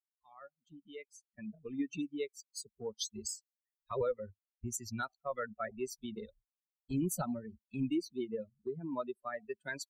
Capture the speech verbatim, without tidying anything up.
R G D X and W G D X supports this. However, this is not covered by this video. In summary, in this video, we have modified the transport